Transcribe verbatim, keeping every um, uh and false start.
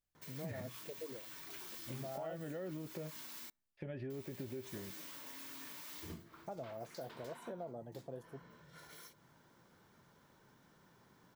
Não acho que é melhor. Mas... Qual é a melhor luta, cena de luta entre os dois filmes? Ah não, essa, aquela cena lá, né, que aparece tudo.